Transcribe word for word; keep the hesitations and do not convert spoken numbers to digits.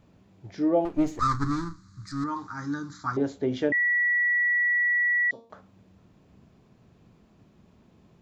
Jurong East Avenue, Jurong Island Fire Station.